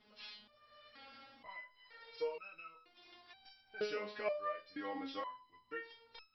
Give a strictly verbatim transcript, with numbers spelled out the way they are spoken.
Alright, so on that note, this show is copyright to the Old Miss R.